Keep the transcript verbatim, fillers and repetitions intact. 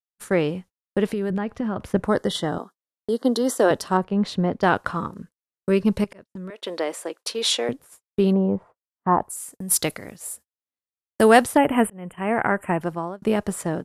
free, but if you would like to help support the show, you can do so at talking schmidt dot com, where you can pick up some merchandise like t-shirts, beanies, hats, and stickers. The website has an entire archive of all of the episodes,